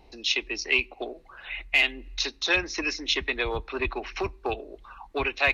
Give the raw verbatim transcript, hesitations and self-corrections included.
citizenship is equal. And to turn citizenship into a political football or to take